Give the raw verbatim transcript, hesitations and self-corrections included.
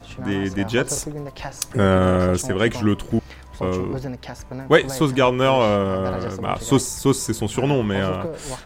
des, des Jets. Euh, c'est vrai que je le trouve... Euh, ouais, Sauce Gardner, euh, bah, Sauce, Sauce c'est son surnom, mais euh,